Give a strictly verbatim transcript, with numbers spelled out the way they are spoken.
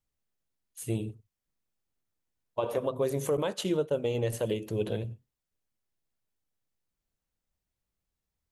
sim. Pode ser uma coisa informativa também nessa leitura, né?